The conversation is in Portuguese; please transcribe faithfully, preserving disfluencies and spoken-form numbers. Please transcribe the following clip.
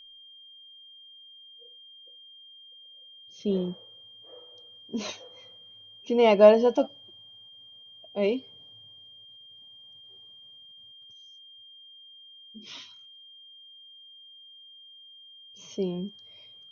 Sim. Que nem agora eu já tô. Oi? Sim.